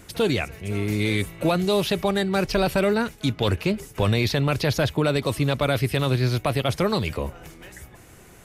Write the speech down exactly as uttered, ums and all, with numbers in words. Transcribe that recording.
Historia. Eh, ¿Cuándo se pone en marcha la Zarola y por qué ponéis en marcha esta escuela de cocina para aficionados y ese espacio gastronómico?